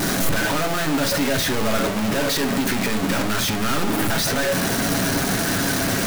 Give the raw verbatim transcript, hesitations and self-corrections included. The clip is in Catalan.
D'acord amb la investigació de la comunitat científica internacional, es tracta